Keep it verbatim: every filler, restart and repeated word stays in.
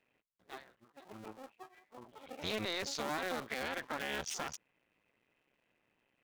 ¿Tiene eso algo que ver con el sas?